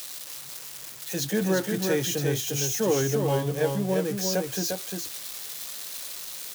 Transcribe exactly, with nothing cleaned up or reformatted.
His good his reputation, reputation is destroyed, destroyed among, among everyone, everyone except, except his